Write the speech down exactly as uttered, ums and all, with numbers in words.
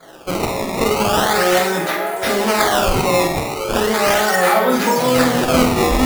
I was born